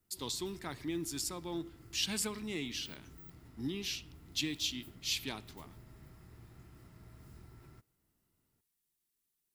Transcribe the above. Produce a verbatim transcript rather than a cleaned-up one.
w stosunkach między sobą przezorniejsze niż dzieci światła.